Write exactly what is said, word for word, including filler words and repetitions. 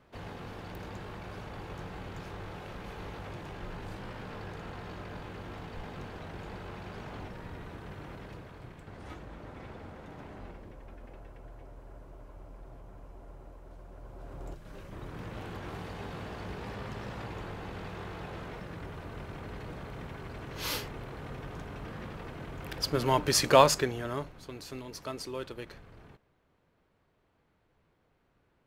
Jetzt müssen wir ein bisschen Gas gehen hier, ne? Sonst sind uns ganze Leute weg.